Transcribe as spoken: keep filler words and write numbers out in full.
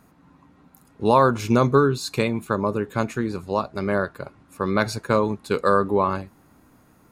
Large numbers came from other countries of Latin America, from Mexico to Uruguay.